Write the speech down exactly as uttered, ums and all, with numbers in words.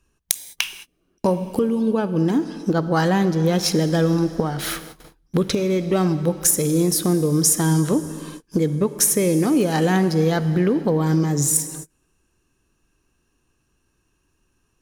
Obukulungwa buna nga bwa langi eya kiragala omukwafu buteereddwa mu bokisi ey'ensonda omusanvu ng'ebbokisi eno ya langi eya bbulu ow'amazzi.